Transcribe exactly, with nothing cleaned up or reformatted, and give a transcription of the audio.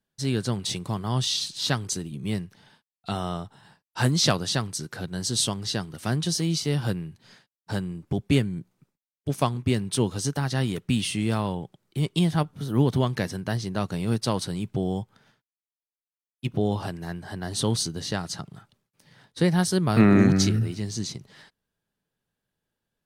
是一个这种情况，然后巷子里面呃很小的巷子可能是双向的，反正就是一些很很不便不方便做，可是大家也必须要，因为因为它如果突然改成单行道，可能会造成一波一波很难很难收拾的下场啊，所以它是蛮无解的一件事情。嗯